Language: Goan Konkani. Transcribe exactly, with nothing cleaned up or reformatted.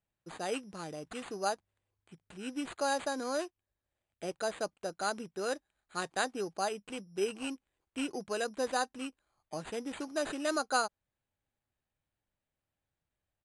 वेवसायीक भाड्याची सुवात कितली विसकळ आसा न्हय. एका सप्तकाभितर हातांत येवपा इतली बेगीन ती उपलब्ध जातली अशें दिसूंक नाशिल्लें म्हाका.